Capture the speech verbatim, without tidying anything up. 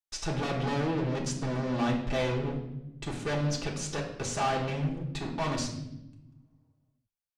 To Ludlow amidst the moonlight pale, two friends kept step beside me, two honest